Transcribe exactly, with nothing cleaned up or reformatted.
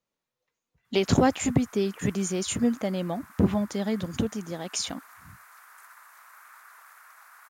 Les trois tubes étaient utilisés simultanément, pouvant tirer dans toutes les directions.